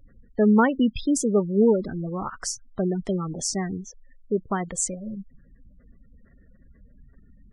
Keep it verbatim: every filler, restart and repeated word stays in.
"There might be pieces of wood on the rocks, but nothing on the sands," replied the sailor.